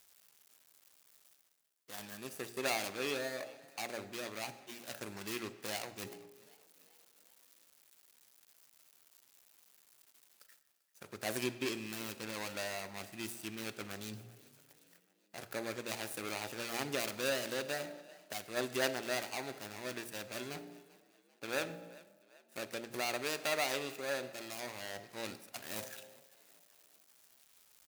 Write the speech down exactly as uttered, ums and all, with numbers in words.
يعني انا نفسي اشتري عربية اتحرك بيها براحتي، اخر موديل وبتاع وكده. بس كنت عايز اجيب بي ام مية كده ولا مرسيدس سي مية وتمانين، اركبها كده احس بالراحة. عشان كان عندي عربية لادا بتاعت والدي انا الله يرحمه، كان هو اللي سايبها لنا. تمام. فكانت العربية تبع عيني شوية مطلعوها يعني خالص على الآخر.